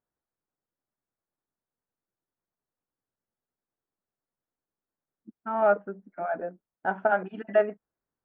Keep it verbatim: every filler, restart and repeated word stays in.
Nossa senhora, a família deve